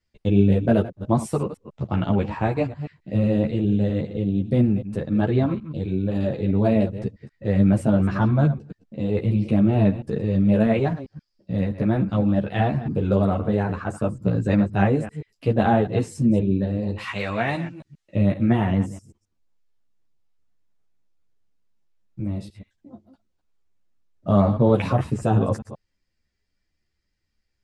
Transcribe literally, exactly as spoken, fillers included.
البلد مصر طبعا أول حاجة. آه، ال- البنت مريم، ال- الواد آه، مثلا محمد، آه، الجماد آه، مراية، آه، تمام، أو مرآة باللغة العربية على حسب زي ما أنت عايز. كده قاعد اسم ال- الحيوان آه، ماعز. ماشي. اه هو الحرف سهل أصلا.